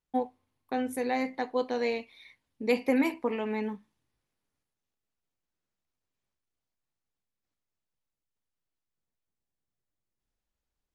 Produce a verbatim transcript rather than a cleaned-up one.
cancelar esta cuota de, de este mes por lo menos.